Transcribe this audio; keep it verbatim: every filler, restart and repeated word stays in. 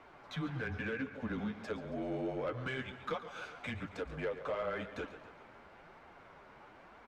tí ó nandira ari kure witago Amerika kintu ta myaka itatu